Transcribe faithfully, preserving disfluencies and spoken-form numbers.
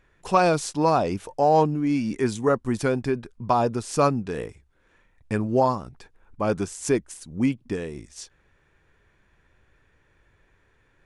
class life, ennui is represented by the Sunday, and want by the six weekdays.